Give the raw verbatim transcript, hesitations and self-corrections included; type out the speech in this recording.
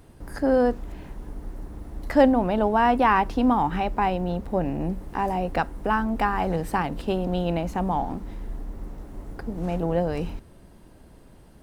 คือคือหนูไม่รู้ว่ายาที่หมอให้ไปมีผลอะไรกับร่างกายหรือสารเคมีในสมองคือไม่รู้เลย